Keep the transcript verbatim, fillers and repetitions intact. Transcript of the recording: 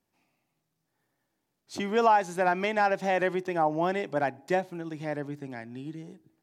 She realizes that I may not have had everything I wanted, but I definitely had everything I needed.